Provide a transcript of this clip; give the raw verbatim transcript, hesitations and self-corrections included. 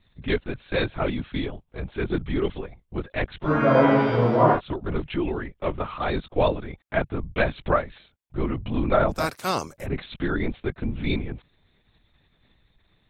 gift that says how you feel and says it beautifully with expert assortment of jewelry of the highest quality at the best price. Go to Blue Nile dot com and experience the convenience